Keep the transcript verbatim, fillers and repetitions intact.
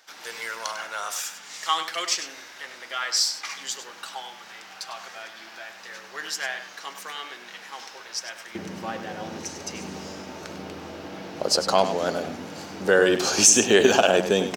Been here long enough. Colin, Coach and, and the guys use the word calm when they talk about you back there. Where does that come from, and, and how important is that for you to provide that element to the team? Well, it's a compliment. I'm very pleased to hear that, I think.